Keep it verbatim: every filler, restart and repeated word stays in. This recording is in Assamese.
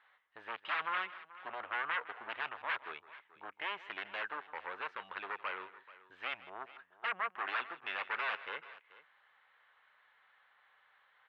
যেতিয়া মই কোনো ধৰণৰ অসুবিধা নোহোৱাকৈ গোটেই চিলিণ্ডাৰটো সহজে চম্ভালিব পাৰোঁ, যি মোক আৰু মোৰ পৰিয়ালটোক নিৰাপদে ৰাখে,